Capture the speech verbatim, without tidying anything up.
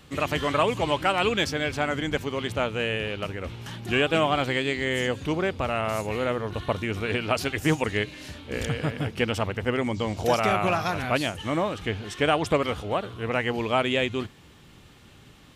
Rafa y con Raúl, como cada lunes en el Sanedrín de futbolistas del Larguero. Yo ya tengo ganas de que llegue octubre para volver a ver los dos partidos de la selección, porque eh, que nos apetece ver un montón jugar a, a España. No, no, es que, es que da gusto verles jugar. Es verdad que Bulgaria y Turquía